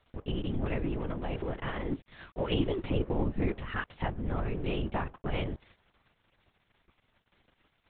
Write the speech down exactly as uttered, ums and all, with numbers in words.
eating, whatever you want to label it as, or even people who perhaps have known me back when